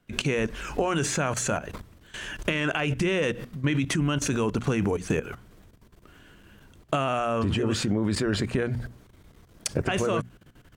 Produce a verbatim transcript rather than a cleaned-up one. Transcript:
a kid, or on the South Side. And I did, maybe two months ago, at the Playboy Theater. Uh, did you ever see movies there as a kid? At the I Playboy? saw